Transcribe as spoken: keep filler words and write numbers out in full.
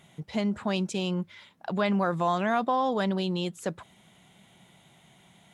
pinpointing when we're vulnerable, when we need support.